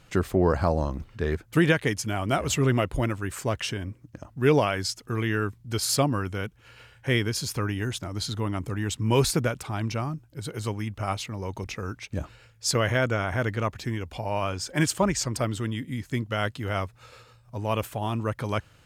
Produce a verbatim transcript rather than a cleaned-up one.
for how long, Dave? Three decades now. And that was really my point of reflection. Yeah. Realized earlier this summer that, hey, this is thirty years now. This is going on thirty years. Most of that time, John, as, as a lead pastor in a local church. Yeah. So I had uh, had a good opportunity to pause. And it's funny sometimes when you, you think back, you have a lot of fond recollect